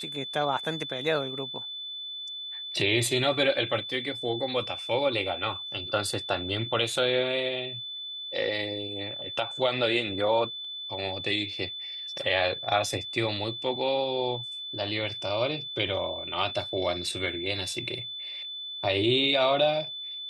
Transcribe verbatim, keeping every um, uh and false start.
Así que está bastante peleado el grupo. Sí, sí, no, pero el partido que jugó con Botafogo le ganó. Entonces también por eso eh, eh, está jugando bien. Yo, como te dije, eh, ha asistido muy poco la Libertadores, pero no, está jugando súper bien. Así que ahí ahora.